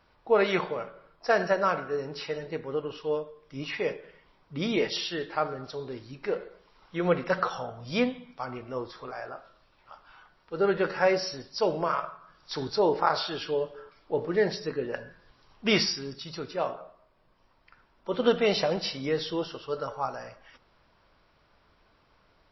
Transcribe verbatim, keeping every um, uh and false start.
过了一会儿，站在那里的人前人对伯多禄说：的确，你也是他们中的一个，因为你的口音把你露出来了。伯多禄就开始咒骂、诅咒、发誓说：我不认识这个人。立时鸡就叫了。伯多禄便想起耶稣所说的话来，